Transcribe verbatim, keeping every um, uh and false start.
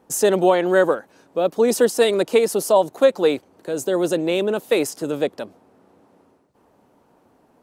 Assiniboine River. But police are saying the case was solved quickly because there was a name and a face to the victim.